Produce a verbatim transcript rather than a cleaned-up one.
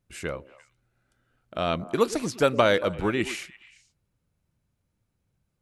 show. Um, it looks like it's done by a British